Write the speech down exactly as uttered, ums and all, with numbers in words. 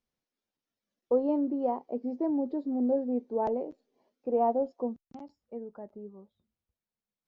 Hoy en día existen muchos mundos virtuales creados con fines educativos.